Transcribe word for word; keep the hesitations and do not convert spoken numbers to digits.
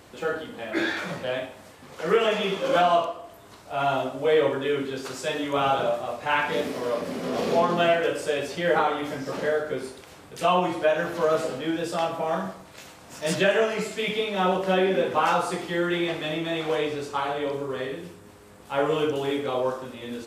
the turkey panel, okay? I really need to develop, uh, way overdue, just to send you out a, a packet or a, a form letter that says here how you can prepare, because it's always better for us to do this on farm. And generally speaking, I will tell you that biosecurity in many, many ways is highly overrated. I really believe God worked in the industry.